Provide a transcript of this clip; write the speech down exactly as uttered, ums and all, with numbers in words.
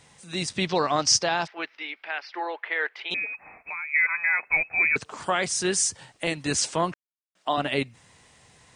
these people are on staff with the pastoral care team with crisis and dysfunction on a